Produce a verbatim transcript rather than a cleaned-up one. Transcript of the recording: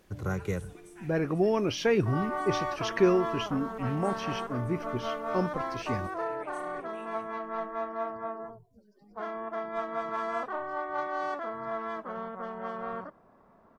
terakhir. Bij de gewone zeehoen is het verschil tussen mannetjes en wiefjes amper te zien.